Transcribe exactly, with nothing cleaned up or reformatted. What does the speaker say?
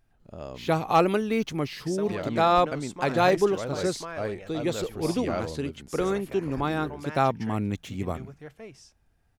شاہ عالم علیٕچ مشہوٗر کتاب عجائب القصص تہٕ یۄس اردو نثرٕچ پرٛٲنۍ تہٕ نمایاں کتاب ماننہٕ چھِ یِوان۔